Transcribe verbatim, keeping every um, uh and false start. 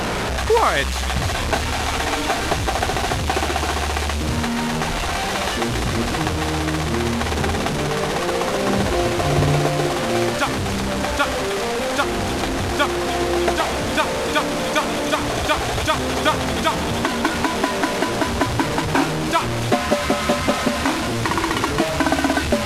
What? Duck, duck, duck, duck, duck, duck, duck, duck, duck, duck, duck, duck, duck. Duck.